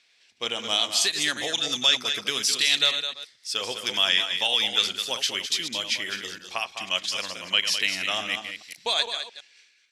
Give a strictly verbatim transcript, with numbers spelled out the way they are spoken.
But I'm, uh, I'm sitting here, I'm holding the mic like I'm doing stand-up, so hopefully my volume doesn't fluctuate too much here, doesn't pop too much, because I don't have my mic stand on me. But